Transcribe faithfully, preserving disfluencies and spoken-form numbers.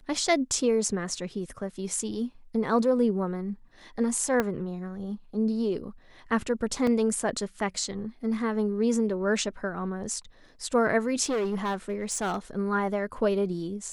I shed tears, Master Heathcliff, you see, an elderly woman, and a servant merely, and you, after pretending such affection, and having reason to worship her almost, store every tear you have for yourself, and lie there quite at ease.